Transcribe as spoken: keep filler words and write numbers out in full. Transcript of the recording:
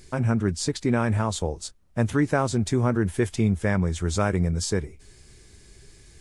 nine hundred sixty-nine households, and three thousand two hundred fifteen families residing in the city.